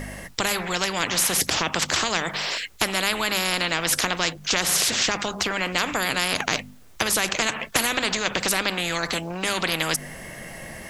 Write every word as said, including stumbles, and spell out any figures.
but I really want just this pop of color. And then I went in and I was kind of like just shuffled through in a number. And I, I, I was like, and, and I'm going to do it because I'm in New York and nobody knows